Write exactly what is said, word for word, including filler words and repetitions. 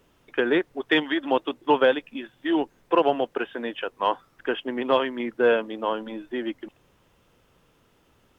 let. V tem vidimo tudi zelo velik izziv, probamo presenečati, no, s kakšnimi novimi idejami, novimi izzivi.